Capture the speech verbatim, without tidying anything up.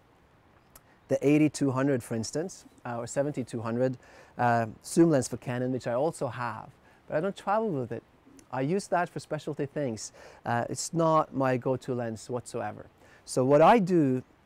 the eighty-two hundred, for instance, uh, or seventy-two hundred uh, zoom lens for Canon, which I also have, but I don't travel with it. I use that for specialty things. Uh, it's not my go-to lens whatsoever. So what I do